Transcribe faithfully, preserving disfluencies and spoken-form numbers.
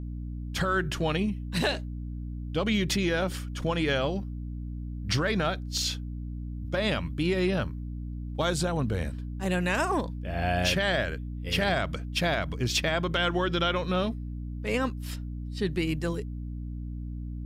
Turd twenty, W T F twenty L, Dre Nuts, BAM, B A M. Why is that one banned? I don't know. Uh, Chad, yeah. Chab, Chab. Is Chab a bad word that I don't know? BAMF should be deleted.